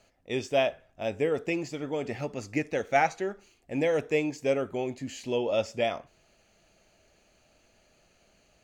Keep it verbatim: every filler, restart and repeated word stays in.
is that uh, there are things that are going to help us get there faster, and there are things that are going to slow us down.